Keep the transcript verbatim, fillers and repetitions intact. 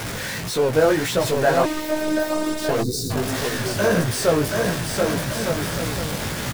So avail yourself so of that. So, so, so, so.